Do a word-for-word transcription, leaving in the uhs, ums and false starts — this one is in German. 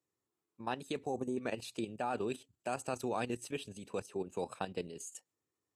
Manche Probleme entstehen dadurch, dass da so eine Zwischensituation vorhanden ist.